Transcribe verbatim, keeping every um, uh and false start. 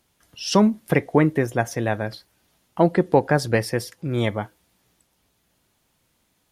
Son frecuentes las heladas, aunque pocas veces nieva.